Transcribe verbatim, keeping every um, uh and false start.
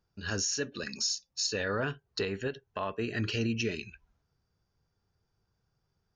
and has siblings: Sarah, David, Bobby, and Katie Jane.